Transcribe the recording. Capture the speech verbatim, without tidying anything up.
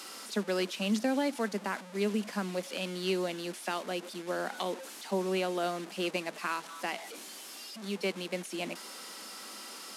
to really change their life, or did that really come within you and you felt like you were al- totally alone paving a path that you didn't even see any?